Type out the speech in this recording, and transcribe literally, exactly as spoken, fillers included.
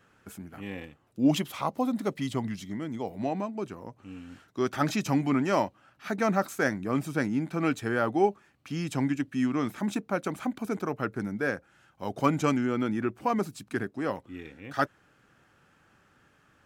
습니다. 예. 오십사 퍼센트가 비정규직이면 이거 어마어마한 거죠. 음. 그 당시 정부는요. 학연 학생, 연수생, 인턴을 제외하고 비정규직 비율은 삼십팔 점 삼 퍼센트라고 발표했는데 어, 권 전 의원은 이를 포함해서 집계를 했고요. 예. 가...